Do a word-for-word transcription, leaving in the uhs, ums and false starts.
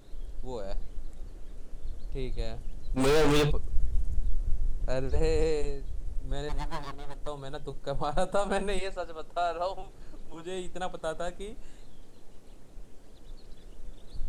वो है। ठीक है मुझे मुझे अरे मैंने भी नहीं बताऊं, मैंने तुक्का मारा था, मैंने ये सच बता रहा हूँ, मुझे इतना पता था कि